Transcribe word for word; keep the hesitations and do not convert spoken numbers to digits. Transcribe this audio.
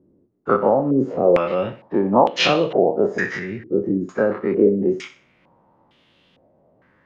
The bombs, however, do not teleport the city, but instead begin this